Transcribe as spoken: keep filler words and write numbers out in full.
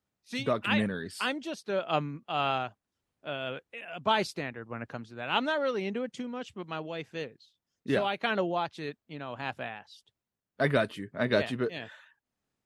See, documentaries. I, I'm just a um uh, uh a bystander when it comes to that. I'm not really into it too much, but my wife is. Yeah. So I kind of watch it, you know, half-assed. I got you. I got yeah, you. But yeah.